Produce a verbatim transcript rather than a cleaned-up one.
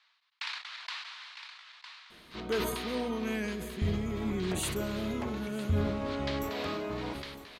به خون خویشتن